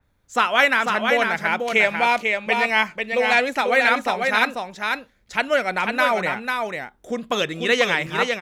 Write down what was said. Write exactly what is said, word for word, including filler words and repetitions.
สระว่ายน้ำชั้นบนนะครับเค็มว่าเป็นยังไงโรงแรมมีสระว่ายน้ำสองชั้นสองชั้นชั้นบนกับน้ำเน่าเนี่ยคุณเปิดอย่างนี้ได้ยังไง